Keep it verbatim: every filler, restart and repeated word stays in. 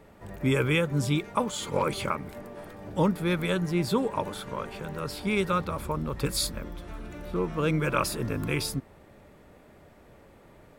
Wir werden sie ausräuchern. Und wir werden sie so ausräuchern, dass jeder davon Notiz nimmt. So bringen wir das in den nächsten